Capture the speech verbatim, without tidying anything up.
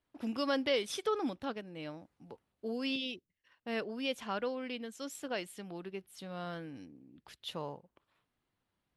궁금한데 시도는 못 하겠네요. 뭐 오이, 예, 오이에 잘 어울리는 소스가 있으면 모르겠지만, 그쵸.